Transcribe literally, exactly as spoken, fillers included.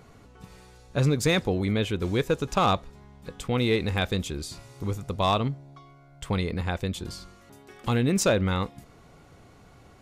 As an example, we measure the width at the top at twenty-eight and a half inches, the width at the bottom, twenty-eight and a half inches. On an inside mount,